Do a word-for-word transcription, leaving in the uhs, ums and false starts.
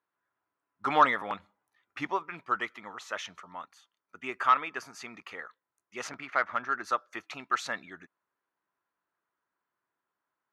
Good morning, everyone. People have been predicting a recession for months, but the economy doesn't seem to care. The S and P five hundred is up fifteen percent year to date.